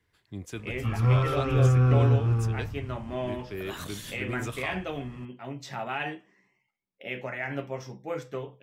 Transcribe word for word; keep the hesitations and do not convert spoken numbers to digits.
el ambiente de odio, haciendo mos, eh, manteando un, a un chaval, eh, coreando, por supuesto.